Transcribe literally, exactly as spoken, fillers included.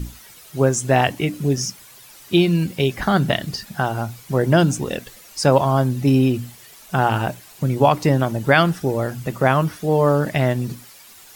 was that it was in a convent uh, where nuns lived. So on the uh, when you walked in on the ground floor, the ground floor and